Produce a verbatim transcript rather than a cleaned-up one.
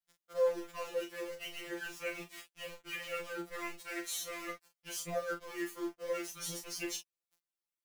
Early holiday years and in the other context, uh, historically for boys, this is the sixth.